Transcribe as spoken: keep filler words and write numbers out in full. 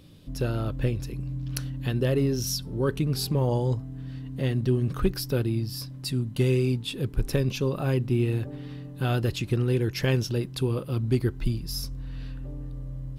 uh, painting, and that is working small and doing quick studies to gauge a potential idea uh, that you can later translate to a, a bigger piece.